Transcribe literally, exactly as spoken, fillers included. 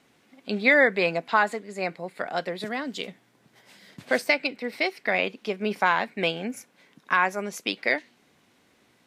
and you're being a positive example for others around you. For second through fifth grade, give me five means eyes on the speaker,